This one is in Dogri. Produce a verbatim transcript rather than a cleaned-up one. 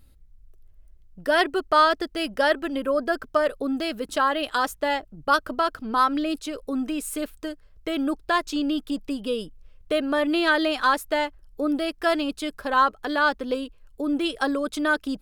गर्भपात ते गर्भनिरोधक पर उं'दे विचारें आस्तै बक्ख बक्ख मामलें च उं'दी सिफ्त ते नुक्ताचीनी कीती गेई, ते मरने आह्‌लें आस्तै उं'दे घरें च खराब हलात लेई उं'दी अलोचना कीती।